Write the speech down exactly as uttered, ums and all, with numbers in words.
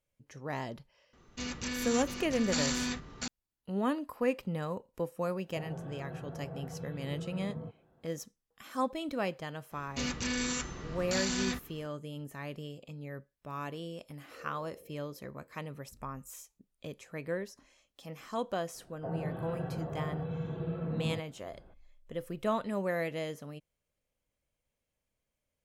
dread. So let's get into this. One quick note before we get into the actual techniques for managing it is helping to identify where you feel the anxiety in your body and how it feels or what kind of response it triggers can help us when we are going to then manage it. But if we don't know where it is and we